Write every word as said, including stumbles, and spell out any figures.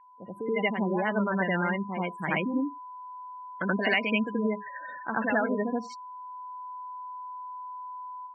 das Bild der Karrieremama der neuen Zeit zeichnen. Und vielleicht denkst du dir, ach Claudia, das